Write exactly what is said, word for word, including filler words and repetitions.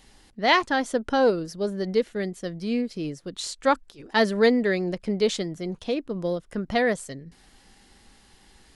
That, I suppose, was the difference of duties which struck you as rendering the conditions incapable of comparison.